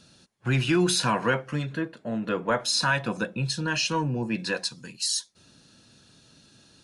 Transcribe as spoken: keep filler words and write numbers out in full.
Reviews are reprinted on the website of the International Movie Database.